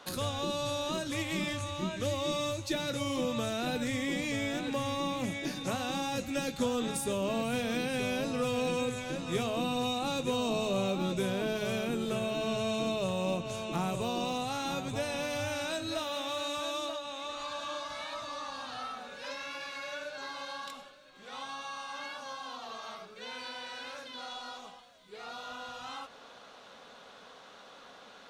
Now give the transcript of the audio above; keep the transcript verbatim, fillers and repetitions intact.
خالی نوکر اومدین ما رد نکن سائل رو یا ابا عبدالله ابا عبدالله